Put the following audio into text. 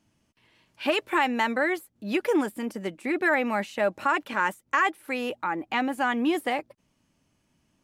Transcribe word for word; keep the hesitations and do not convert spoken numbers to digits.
Hey, Prime members, you can listen to the Drew Barrymore Show podcast ad-free on Amazon Music,